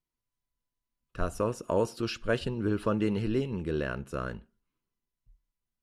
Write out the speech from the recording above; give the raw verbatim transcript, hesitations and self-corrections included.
Tassos auszusprechen will von den Hellenen gelernt sein.